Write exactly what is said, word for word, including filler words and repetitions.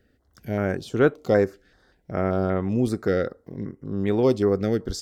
Сюжет кайф, музыка, мелодия у одного персонажа